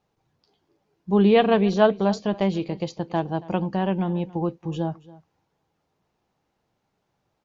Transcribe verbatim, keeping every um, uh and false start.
Volia revisar el pla estratègic aquesta tarda, però encara no m'hi he pogut posar.